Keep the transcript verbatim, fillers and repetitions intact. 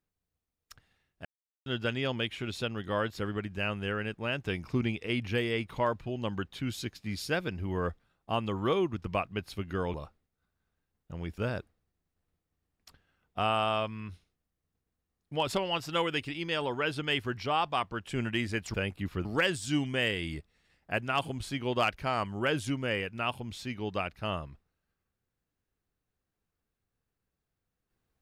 Danielle, make sure to send regards to everybody down there in Atlanta, including A J A Carpool number two sixty-seven, who are on the road with the bat mitzvah girl. And with that, um, someone wants to know where they can email a resume for job opportunities. It's thank you for the resume at Nachum Segal dot com. Resume at Nachum Segal dot com.